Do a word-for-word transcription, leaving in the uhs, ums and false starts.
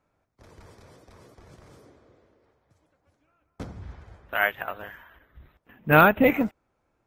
Sorry, Towser. No, I take him.